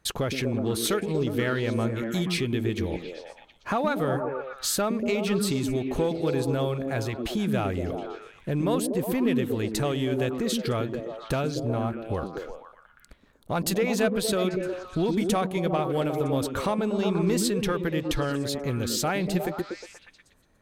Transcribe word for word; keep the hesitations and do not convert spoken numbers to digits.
This question will certainly vary among each individual. However, some agencies will quote what is known as a p-value, and most definitively tell you that this drug does not work. On today's episode, we'll be talking about one of the most commonly misinterpreted terms in the scientific